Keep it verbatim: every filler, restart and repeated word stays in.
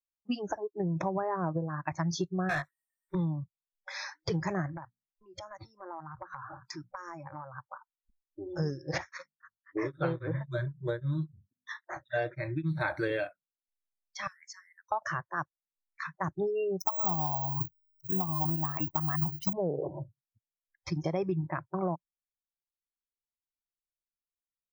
วิ่งสักนิดนึงเพราะว่าเวลากระชั้นชิดมากอืมถึงขนาดแบบมีเจ้าหน้าที่มารอรับอะค่ะถือป้ายอะรอรับอะเออเหมือนเหมือนเหมือนแข่งวิ่งผาดเลยอะใช่ใช่แล้วก็ขากลับขากลับนี่ต้องรอรอเวลาอีกประมาณหกชั่วโมงถึงจะได้บินกลับต้องรอ